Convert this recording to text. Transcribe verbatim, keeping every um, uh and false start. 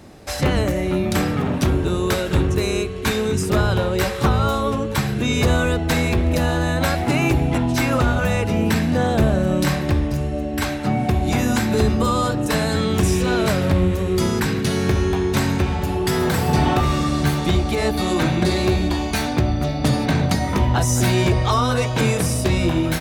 I see all that you see.